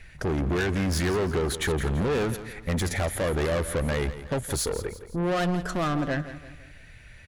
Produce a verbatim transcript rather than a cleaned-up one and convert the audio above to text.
where these zero ghost children live and just how far they are from a health facility. One kilometer.